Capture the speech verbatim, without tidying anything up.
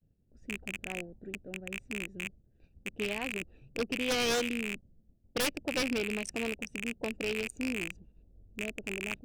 conseguir comprar outro, então vai esse mesmo. Eu queria azul. Eu queria ele preto com vermelho, mas como eu não consegui, comprei esse mesmo, né, pra combinar com